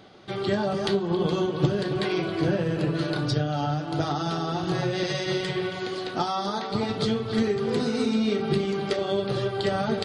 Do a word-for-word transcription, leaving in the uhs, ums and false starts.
क्या खूब निखर जाता है, आंखें झुकती भी तो क्या